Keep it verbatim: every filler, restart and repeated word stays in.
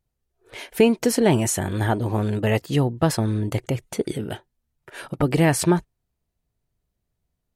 För inte så länge sedan hade hon börjat jobba som detektiv. Och på gräsmattan